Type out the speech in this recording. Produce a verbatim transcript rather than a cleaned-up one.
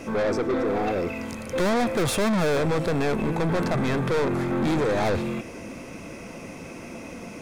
Todas las personas debemos tener un comportamiento ideal.